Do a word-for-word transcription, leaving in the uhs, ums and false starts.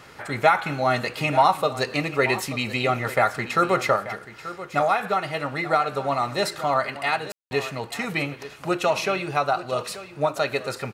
factory vacuum line that came off of the integrated C V V on your factory turbocharger. Now I've gone ahead and rerouted the one on this car and added additional tubing, which I'll show you how that looks once I get this complete.